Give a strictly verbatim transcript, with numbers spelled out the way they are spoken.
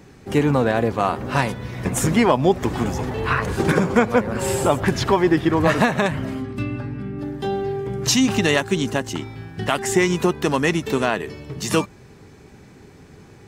いけるのであれば、はい、次はもっと来るぞ。はい、頑張ります。口コミで広がる。地域の役に立ち、学生にとってもメリットがある持続